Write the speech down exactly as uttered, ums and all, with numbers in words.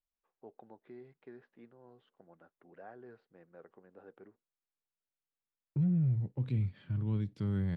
O como qué, qué destinos como naturales me, me recomiendas de Perú. Mm, ok, algo adicto de,